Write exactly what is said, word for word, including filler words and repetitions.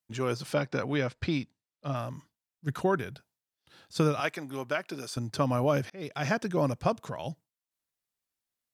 enjoy is the fact that we have Pete um, recorded so that I can go back to this and tell my wife, hey, I had to go on a pub crawl